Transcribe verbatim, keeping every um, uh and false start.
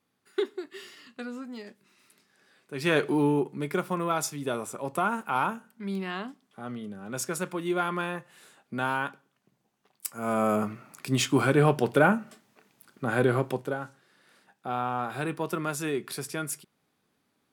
Rozhodně. Takže u mikrofonu vás vítá zase Ota a... Mína. A Mína. Dneska se podíváme na uh, knížku Harryho Pottera. Na Harryho Pottera. A Harry Potter mezi křesťanský